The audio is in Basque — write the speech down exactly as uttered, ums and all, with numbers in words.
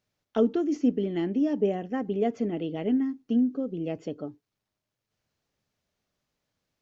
Autodiziplina handia behar da bilatzen ari garena tinko bilatzeko.